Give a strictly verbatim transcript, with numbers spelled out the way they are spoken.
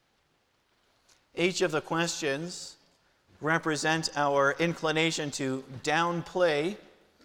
Each of the questions represent our inclination to downplay